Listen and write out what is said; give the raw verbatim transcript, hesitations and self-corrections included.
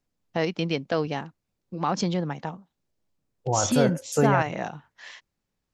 还有一点点豆芽，五毛钱就能买到了。哇，这现这样在啊，